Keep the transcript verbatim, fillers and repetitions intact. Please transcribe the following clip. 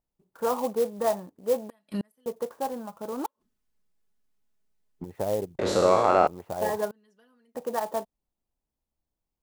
بيكرهوا جدًا، جدًا الناس اللي بتكسر المكرونة؟ مش عارف بصراحة، لأ مش ده عارف. ده بالنسبة لهم إن أنت كده قتلت